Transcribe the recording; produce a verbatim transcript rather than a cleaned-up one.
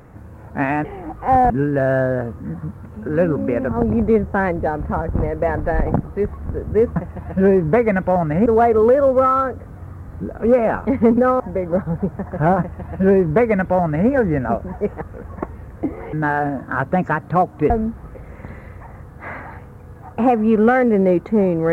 and a little bit of... Oh, you did a fine job talking about that. This, this... It's big enough on the hill. The way to Little Rock? Yeah. No, Big Rock. Huh? It's big enough on the hill, you know. Yeah. And, uh, I think I talked it. Um, have you learned a new tune